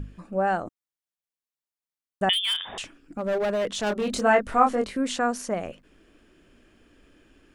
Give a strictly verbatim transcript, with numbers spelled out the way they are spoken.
Well, that, although whether it shall be to thy profit, who shall say?